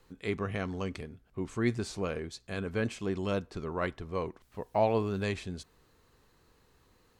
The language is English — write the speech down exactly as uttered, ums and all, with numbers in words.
Abraham Lincoln, who freed the slaves and eventually led to the right to vote for all of the nations.